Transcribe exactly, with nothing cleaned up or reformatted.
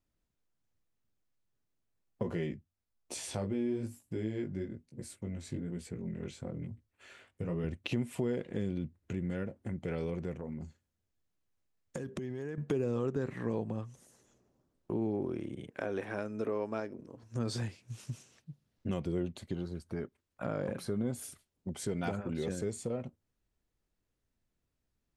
Ok, sabes de, de, es, bueno, sí, debe ser universal, ¿no? Pero a ver, ¿quién fue el primer emperador de Roma? El primer emperador de Roma. Uy, Alejandro Magno. No sé. No, te doy, si quieres, este, A ver, opciones. Opción A, las Julio opciones. César.